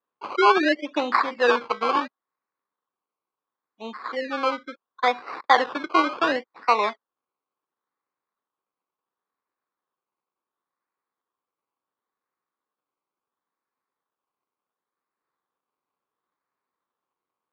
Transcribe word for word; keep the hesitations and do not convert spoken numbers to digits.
Sim, nesse sentido eu subi. Ensino meio que parecido com isso aí, que falou.